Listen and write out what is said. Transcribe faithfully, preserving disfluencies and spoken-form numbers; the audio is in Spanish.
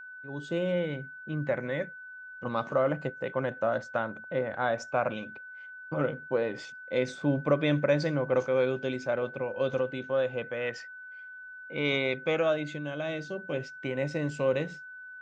que use internet, lo más probable es que esté conectado a, Stan- eh, a Starlink. Bueno, pues es su propia empresa y no creo que vaya a utilizar otro, otro tipo de G P S. Eh, pero adicional a eso, pues tiene sensores